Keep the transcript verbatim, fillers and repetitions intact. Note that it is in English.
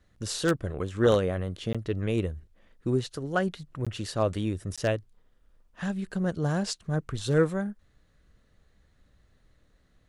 The serpent was really an enchanted maiden, who was delighted when she saw the youth and said, "Have you come at last, my preserver?"